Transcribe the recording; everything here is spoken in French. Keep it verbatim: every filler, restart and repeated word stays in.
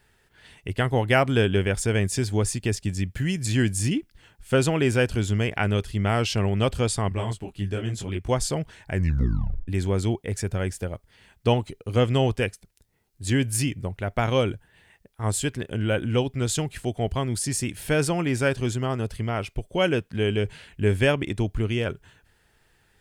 Et quand on regarde le, le verset vingt-six, voici qu'est-ce qu'il dit. « Puis Dieu dit, faisons les êtres humains à notre image, selon notre ressemblance, pour qu'ils dominent sur les poissons, animaux, les oiseaux, et cetera, et cetera » Donc, revenons au texte. Dieu dit, donc la parole. Ensuite, l'autre notion qu'il faut comprendre aussi, c'est « faisons les êtres humains à notre image ». Pourquoi le, le, le, le verbe est au pluriel?